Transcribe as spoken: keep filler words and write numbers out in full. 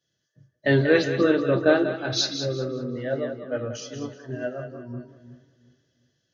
El resto del brocal ha sido redondeado por la erosión generada por el mismo.